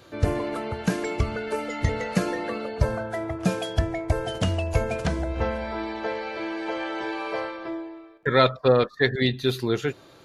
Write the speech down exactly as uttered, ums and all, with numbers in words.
Рад всех видеть и слышать.